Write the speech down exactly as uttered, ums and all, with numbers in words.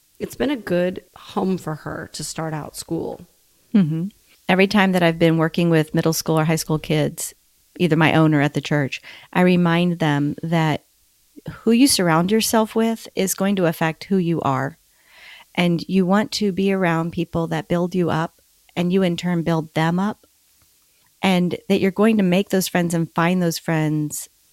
it's been a good home for her to start out school. Mm-hmm. Every time that I've been working with middle school or high school kids, either my own or at the church, I remind them that who you surround yourself with is going to affect who you are. And you want to be around people that build you up, and you in turn build them up. And that you're going to make those friends and find those friends